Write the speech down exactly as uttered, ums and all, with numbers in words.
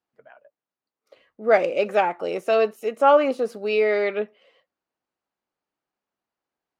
about it. Right, exactly. So it's it's all these just weird